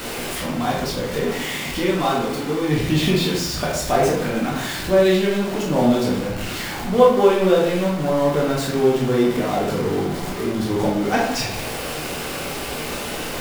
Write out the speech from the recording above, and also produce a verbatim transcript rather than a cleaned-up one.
from my perspective, कि मान लो तो कोई relationships spice up करना, तो relationship में कुछ normal चल रहा है, बहुत boring हो जाती है ना, monotonous रोज वही प्यार करो, एक दूसरे को अच्छा